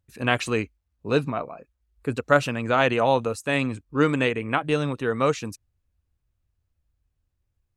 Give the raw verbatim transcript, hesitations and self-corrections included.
and actually live my life. Because depression, anxiety, all of those things, ruminating, not dealing with your emotions,